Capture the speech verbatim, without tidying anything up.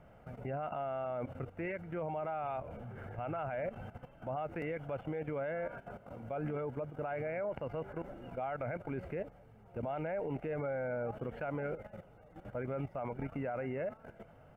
यहाँ प्रत्येक जो हमारा थाना है वहाँ से एक बस में जो है बल जो है उपलब्ध कराए गए हैं और सशस्त्र गार्ड हैं, पुलिस के जवान हैं, उनके सुरक्षा में परिवहन सामग्री की जा रही है।